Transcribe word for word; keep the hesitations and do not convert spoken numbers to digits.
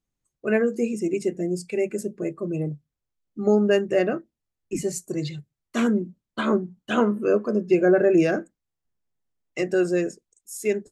Una a los dieciséis, diecisiete años cree que se puede comer el mundo entero y se estrella tan, tan, tan feo cuando llega a la realidad. Entonces, siento